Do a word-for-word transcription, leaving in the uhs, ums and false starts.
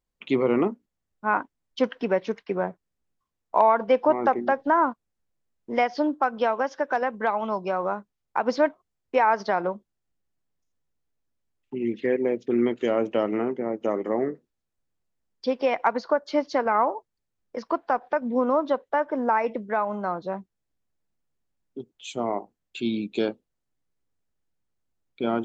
चुटकी भर है ना। हाँ, चुटकी भर, चुटकी भर। और देखो हाँ तब ठीक है। तक ना लहसुन पक गया होगा, इसका कलर ब्राउन हो गया होगा। अब इसमें प्याज डालो। ठीक है, लहसुन में प्याज डालना है, प्याज डाल रहा हूँ। ठीक है, अब इसको अच्छे से चलाओ। इसको तब तक भूनो जब तक लाइट ब्राउन ना हो जाए। अच्छा ठीक है, प्याज